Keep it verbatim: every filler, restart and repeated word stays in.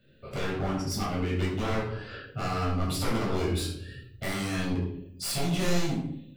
thirty points, it's not going to be a big deal. Um, I'm still going to lose. And C J,